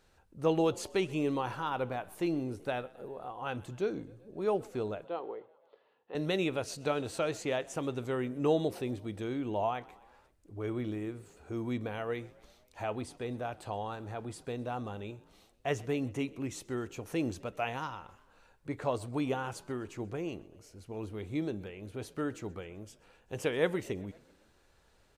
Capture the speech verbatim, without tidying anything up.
the Lord speaking in my heart about things that I'm to do. We all feel that, don't we? And many of us don't associate some of the very normal things we do, like where we live, who we marry, how we spend our time, how we spend our money, as being deeply spiritual things, but they are, because we are spiritual beings. As well as we're human beings, we're spiritual beings, and so everything we